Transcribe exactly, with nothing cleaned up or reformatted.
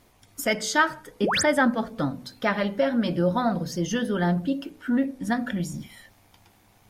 Cette charte est très importante car elle permet de rendre ces Jeux olympiques plus inclusifs.